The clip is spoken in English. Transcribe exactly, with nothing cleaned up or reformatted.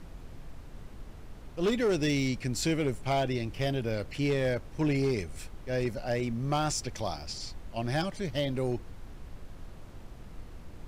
The leader of the Conservative Party in Canada, Pierre Poilievre, gave a masterclass on how to handle